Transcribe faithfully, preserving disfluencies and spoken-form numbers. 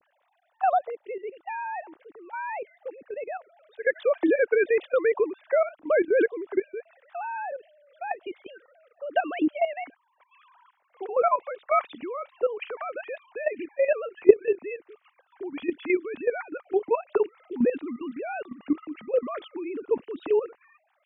Ela tem presençada, tudo demais. Ficou muito legal. Você quer que sua filha represente também quando ficar mais velha quando crescer? Claro, claro que sim. Toda mãe quer, né? O mural faz parte de uma ação chamada hashtag Elas Representam. O objetivo é gerar na população o mesmo entusiasmo que o futebol masculino proporciona.